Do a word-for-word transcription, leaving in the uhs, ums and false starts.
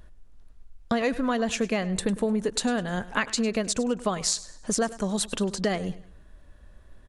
I open my letter again to inform you that Turner, acting against all advice, has left the hospital today.